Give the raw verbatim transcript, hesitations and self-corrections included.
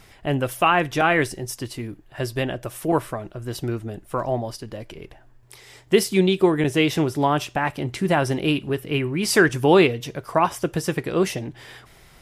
And the Five Gyres Institute has been at the forefront of this movement for almost a decade. This unique organization was launched back in two thousand eight with a research voyage across the Pacific Ocean,